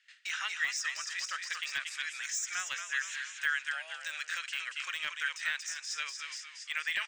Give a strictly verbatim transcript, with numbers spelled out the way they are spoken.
be hungry, so once we start cooking that food and they smell it, they're, they're involved in the cooking or putting up their tents, and so, you know, they don't